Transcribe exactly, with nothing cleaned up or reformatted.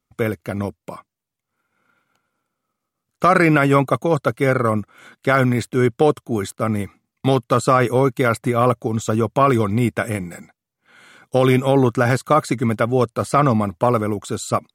pelkkä noppa. Tarina, jonka kohta kerron, käynnistyi potkuistani, mutta sai oikeasti alkunsa jo paljon niitä ennen. Olin ollut lähes kaksikymmentä vuotta Sanoman palveluksessa